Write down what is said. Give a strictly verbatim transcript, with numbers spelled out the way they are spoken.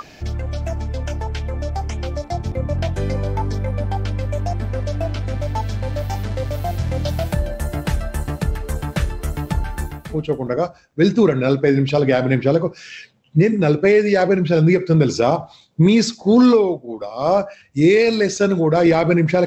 కూర్చోకుండా వెళ్తూ రండి నలభై ఐదు నిమిషాలకు యాభై నిమిషాలకు. నేను నలభై ఐదు యాభై నిమిషాలు ఎందుకు చెప్తాను తెలుసా? మీ స్కూల్లో కూడా ఏ లెసన్ కూడా యాభై నిమిషాల